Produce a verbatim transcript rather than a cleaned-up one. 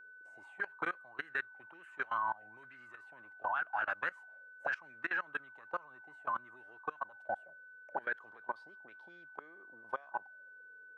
c'est sûr qu'on risque d'être plutôt sur un, une mobilisation électorale à la baisse, sachant que déjà en deux mille quatorze, on était sur un niveau record d'abstention. On va être complètement cynique, mais qui peut ou va